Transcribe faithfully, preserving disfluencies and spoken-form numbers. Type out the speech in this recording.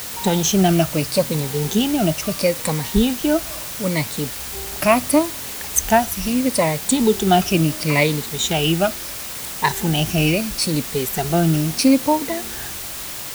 Tutaonyesha namna kuwekea kwenye vingine. Unachukua kiazi kama hivyo, unakikata katikati hivi taratibu tu, maana ni kilaini kimeshaiva. Afu unaweka ile chili paste ambayo ni chili powder